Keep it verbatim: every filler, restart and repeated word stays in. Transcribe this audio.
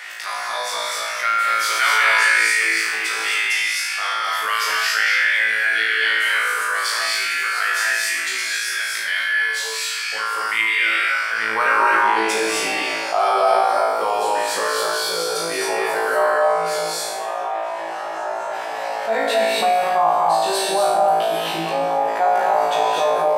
So now we have space to meet Russell Train and for Russell for I C C, which is incident command handles, or for media. I mean, whatever we need to see, uh, those resources to be able to figure out our process. Fire chief Mike Ross just one of the key people that got the project going.